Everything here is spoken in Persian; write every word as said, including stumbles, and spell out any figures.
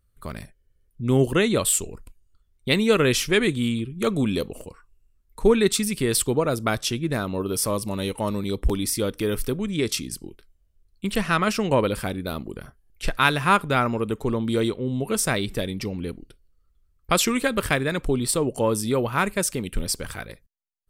کنه. نقره یا سرب، یعنی یا رشوه بگیر یا گوله بخور. کل چیزی که اسکوبار از بچگی در مورد سازمان‌های قانونی و پلیس یاد گرفته بود یه چیز بود، اینکه همشون قابل خریدن بودن، که الحق در مورد کلمبیای اون موقع صحیح ترین جمله بود. پس شروع کرد به خریدن پلیسا و قاضیا و هر کس که میتونست بخره.